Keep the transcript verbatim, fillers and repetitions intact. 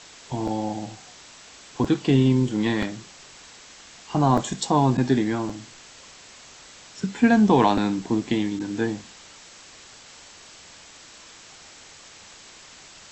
어, 보드게임 중에 하나 추천해드리면 스플렌더라는 보드게임이 있는데